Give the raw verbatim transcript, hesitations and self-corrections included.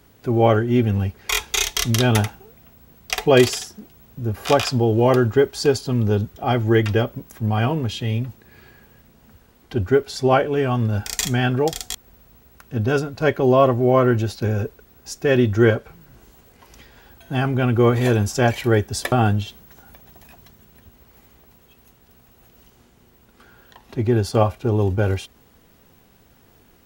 the water evenly. I'm going to place the flexible water drip system that I've rigged up for my own machine to drip slightly on the mandrel. It doesn't take a lot of water, just a steady drip. Now I'm going to go ahead and saturate the sponge to get us off to a little better.